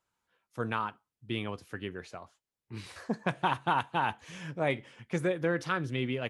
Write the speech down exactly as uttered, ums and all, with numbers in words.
for not being able to forgive yourself. Like, because there, there are times maybe like